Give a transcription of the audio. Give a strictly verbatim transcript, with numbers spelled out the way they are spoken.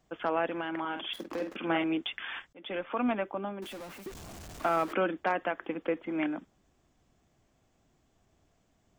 salarii mai mari și prețuri mai mici. Deci reformele economice va fi uh, prioritatea activității mele.